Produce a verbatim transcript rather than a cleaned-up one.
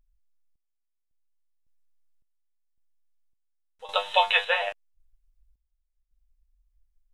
What the fuck is that?